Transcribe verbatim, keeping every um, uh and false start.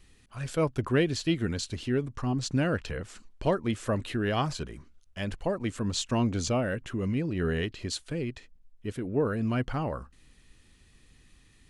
I felt the greatest eagerness to hear the promised narrative, partly from curiosity, and partly from a strong desire to ameliorate his fate if it were in my power.